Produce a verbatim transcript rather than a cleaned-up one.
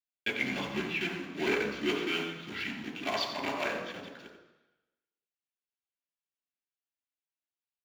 Er ging nach München, wo er Entwürfe für verschiedene Glasmalereien fertigte.